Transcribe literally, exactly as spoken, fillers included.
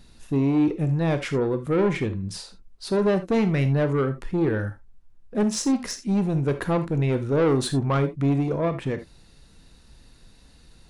envy and natural aversions, so that they may never appear, and seeks even the company of those who might be the object.